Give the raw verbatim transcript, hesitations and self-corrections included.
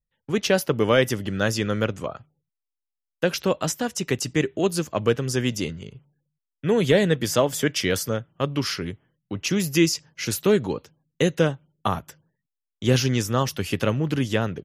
Вы часто бываете в гимназии номер два. Так что оставьте-ка теперь отзыв об этом заведении. Ну, я и написал все честно, от души. Учусь здесь шестой год. Это ад. Я же не знал, что хитромудрый Яндекс